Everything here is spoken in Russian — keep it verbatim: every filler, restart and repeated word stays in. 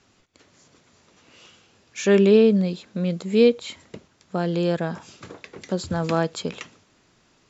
желейный медведь валера познаватель